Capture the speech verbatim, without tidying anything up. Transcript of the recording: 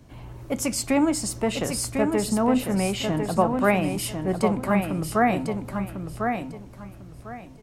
It's extremely suspicious it's extremely that there's no information there's about no brains that didn't come from the brain. It didn't come from the brain.